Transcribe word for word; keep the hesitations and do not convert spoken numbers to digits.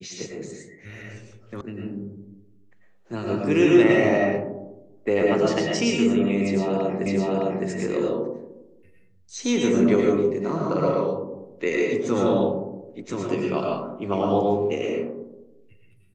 一緒です。でも、うん、なんかグルメって、まあ、確かにチーズのイメージはあるんで、自分はあるんですけど、チーズの料理ってなんだろうって、いつも、いつもというか、今思って、